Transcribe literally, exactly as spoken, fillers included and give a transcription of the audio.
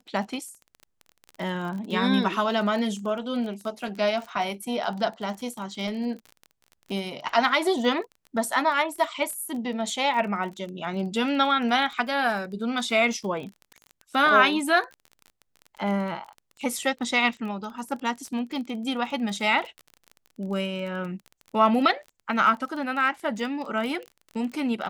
بلاتيس. آه يعني امم بحاول امانج برضو ان الفترة الجاية في حياتي ابدأ بلاتيس، عشان إيه، انا عايزة الجيم، بس انا عايزة احس بمشاعر مع الجيم. يعني الجيم نوعا ما حاجة بدون مشاعر شوية، فانا اه عايزة آه، احس شوية مشاعر في الموضوع. حاسة بلاتيس ممكن تدي الواحد مشاعر. و... وعموما انا اعتقد ان انا عارفة جيم قريب ممكن يبقى